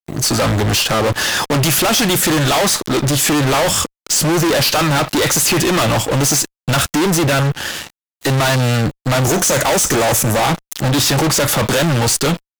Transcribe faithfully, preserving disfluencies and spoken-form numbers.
zusammengemischt habe. Und die Flasche, die für den Lauch, die ich für den Lauch-Smoothie erstanden habe, die existiert immer noch. Und es ist, nachdem sie dann in meinem, meinem Rucksack ausgelaufen war und ich den Rucksack verbrennen musste,